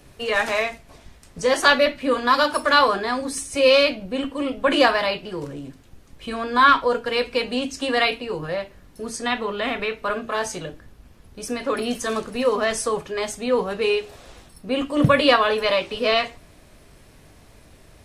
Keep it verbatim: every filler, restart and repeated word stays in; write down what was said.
किया है। जैसा भी फियोना का कपड़ा हो ना उससे बिल्कुल बढ़िया वैरायटी हो रही है। फियोना और क्रेप के बीच की वैरायटी हो है, उसने बोले हैं बे परंपरा सिल्क। इसमें थोड़ी चमक भी हो है, सॉफ्टनेस भी हो है बे, बिल्कुल बढ़िया वाली वैरायटी है।